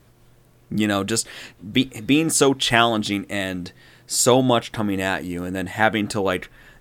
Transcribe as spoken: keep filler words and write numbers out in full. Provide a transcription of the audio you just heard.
You know, just be, being so challenging and so much coming at you, and then having to like